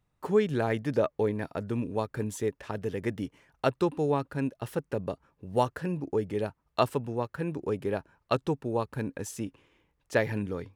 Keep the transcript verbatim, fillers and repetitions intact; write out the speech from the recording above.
ꯈꯣꯏ ꯂꯥꯏꯗꯨꯗ ꯑꯣꯏꯅ ꯑꯗꯨꯝ ꯋꯥꯈꯟꯁꯦ ꯊꯥꯗꯔꯒꯗꯤ ꯑꯇꯣꯞꯄ ꯋꯥꯈꯟ ꯑꯐꯠꯇꯕ ꯋꯥꯈꯟꯕꯨ ꯑꯣꯏꯒꯦꯔꯥ ꯑꯐꯕ ꯋꯥꯈꯟꯕꯨ ꯑꯣꯏꯒꯦꯔꯥ ꯑꯇꯣꯞꯄ ꯋꯥꯈꯟ ꯑꯁꯤ ꯆꯥꯏꯍꯟꯂꯣꯏ꯫